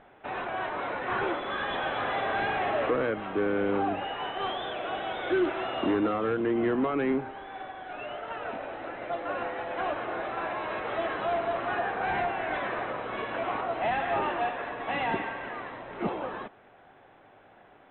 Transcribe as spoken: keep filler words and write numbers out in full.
Fred, uh, you're not earning your money.